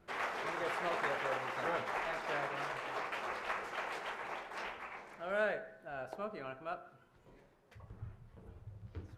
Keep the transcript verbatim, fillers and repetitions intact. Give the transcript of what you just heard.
We'll get Smokey up there in a second. Thanks, Jack. All right, uh, Smokey, you want to come up?